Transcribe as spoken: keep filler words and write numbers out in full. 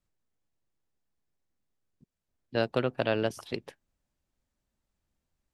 Le voy a colocar a la street.